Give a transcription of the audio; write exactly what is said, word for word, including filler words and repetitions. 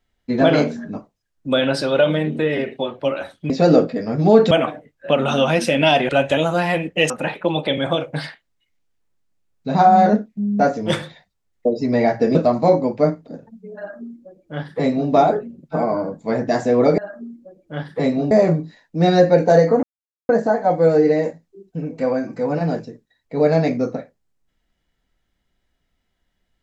Bueno, Dinamita, no. bueno, seguramente por, por, Eso es lo que no es mucho. bueno, por los dos escenarios, plantear los dos en otra es como que mejor. Claro, está, si me, pues si me gasté mío tampoco, pues, pero en un bar, no, pues te aseguro que en un que me despertaré con resaca, pero diré, "Mm, qué buen, qué buena noche, qué buena anécdota".